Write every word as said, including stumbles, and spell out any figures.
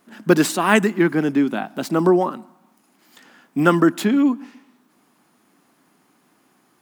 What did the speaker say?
But decide that you're going to do that. That's number one. Number two,